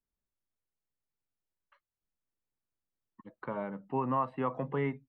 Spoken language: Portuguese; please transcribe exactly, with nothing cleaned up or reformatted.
cara. Pô, nossa, eu acompanhei.